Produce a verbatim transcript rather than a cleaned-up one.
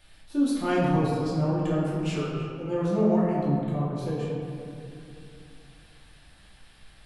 Sue's kind hostess now returned from church, and there was no more intimate conversation.